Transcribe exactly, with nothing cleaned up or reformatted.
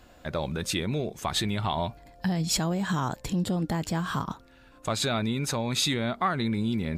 来到我们的节目。法师您好。呃，小伟好，听众大家好。法师啊，您从西元二零零一年